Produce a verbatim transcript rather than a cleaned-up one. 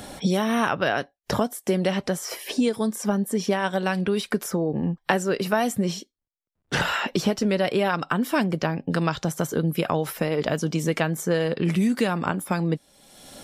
Ja, aber trotzdem, der hat das vierundzwanzig Jahre lang durchgezogen. Also ich weiß nicht, ich hätte mir da eher am Anfang Gedanken gemacht, dass das irgendwie auffällt. Also diese ganze Lüge am Anfang mit